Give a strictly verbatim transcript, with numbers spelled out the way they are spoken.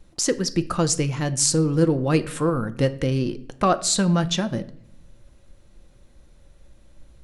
It was because they had so little white fur that they thought so much of it.